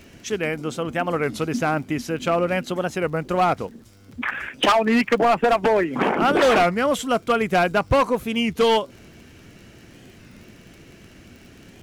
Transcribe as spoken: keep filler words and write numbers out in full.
Cedendo, salutiamo Lorenzo De Santis. Ciao Lorenzo, buonasera e ben trovato. Ciao Nick, buonasera a voi. Allora, andiamo sull'attualità. È da poco finito